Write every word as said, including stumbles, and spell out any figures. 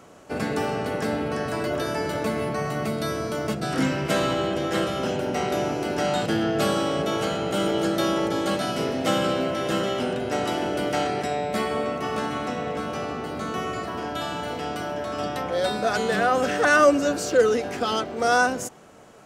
And by now the hounds have surely caught my